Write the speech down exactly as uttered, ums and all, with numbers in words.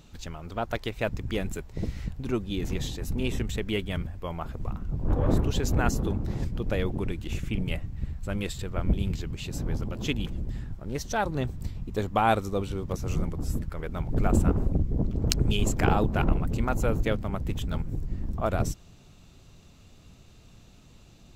gdzie mam dwa takie Fiaty pięćset. Drugi jest jeszcze z mniejszym przebiegiem, bo ma chyba około sto szesnaście. Tutaj u góry gdzieś w filmie zamieszczę Wam link, żebyście sobie zobaczyli. On jest czarny i też bardzo dobrze wyposażony, bo to jest tylko wiadomo klasa miejska auta, a ma klimatyzację automatyczną oraz